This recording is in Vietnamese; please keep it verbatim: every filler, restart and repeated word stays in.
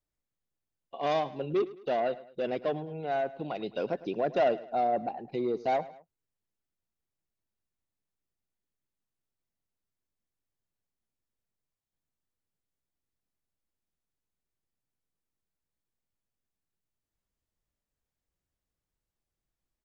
Ờ, mình biết, trời ơi, giờ này công ờ, thương mại điện tử phát triển quá trời. Ờ, bạn thì sao?